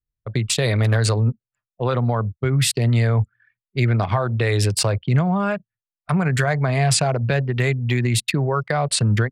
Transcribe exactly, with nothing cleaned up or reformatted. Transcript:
up each day. I mean, there's a, a little more boost in you. Even the hard days, it's like, you know what? I'm going to drag my ass out of bed today to do these two workouts and drink